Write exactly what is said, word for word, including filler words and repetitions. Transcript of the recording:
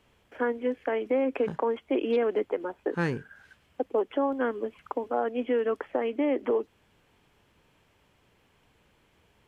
さんじゅっさいで結婚して家を出てます、はい、あと長男息子がにじゅうろくさいで同